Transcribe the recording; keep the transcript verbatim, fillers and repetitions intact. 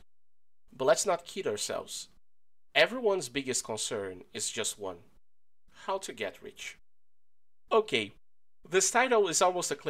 But let's not kid ourselves. Everyone's biggest concern is just one: how to get rich. Okay, this title is almost a clickbait.